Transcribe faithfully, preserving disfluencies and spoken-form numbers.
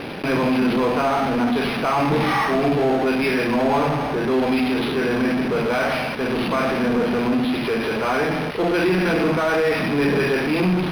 Noi vom dezvolta în acest campus cu o clădire nouă de două mii cinci sute de metri pătrați pentru spații de învățământ și cercetare, o clădire pentru care ne pregătim